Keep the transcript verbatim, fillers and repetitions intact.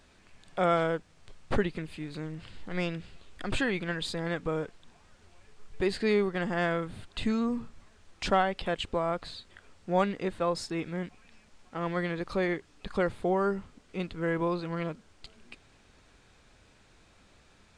Uh, pretty confusing. I mean, I'm sure you can understand it, but basically we're gonna have two try-catch blocks, one if-else statement. Um, we're gonna declare declare four int variables, and we're gonna